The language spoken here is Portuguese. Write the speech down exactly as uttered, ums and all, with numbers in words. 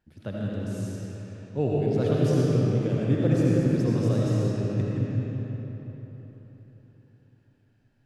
Vitamina dois. Ô, oh, eles acham absurdo pra mim, cara. É bem parecido com a questão da saída.